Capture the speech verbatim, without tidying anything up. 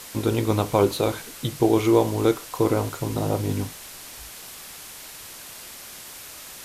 do niego na palcach i położyła mu lekko rękę na ramieniu.